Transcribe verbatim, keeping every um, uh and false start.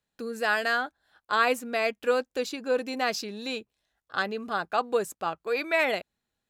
तूं जाणा, आयज मॅट्रोंत तशी गर्दी नाशिल्ली आनी म्हाका बसपाकूय मेळ्ळें.